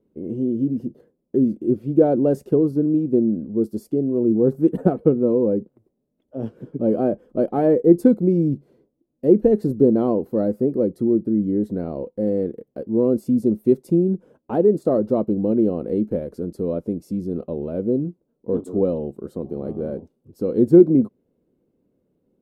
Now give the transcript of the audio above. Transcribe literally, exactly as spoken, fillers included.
he, he he if he got less kills than me, then was the skin really worth it? I don't know. Like, uh, like I like I it took me. Apex has been out for I think like two or three years now, and we're on season fifteen. I didn't start dropping money on Apex until I think season eleven or twelve or something wow. like that. So it took me